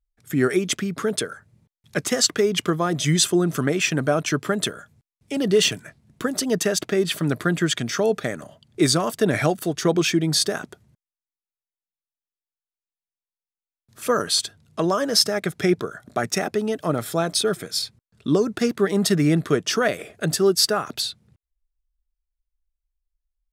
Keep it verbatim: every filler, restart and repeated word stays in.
For your H P printer, a test page provides useful information about your printer. In addition, printing a test page from the printer's control panel is often a helpful troubleshooting step. First, align a stack of paper by tapping it on a flat surface. Load paper into the input tray until it stops.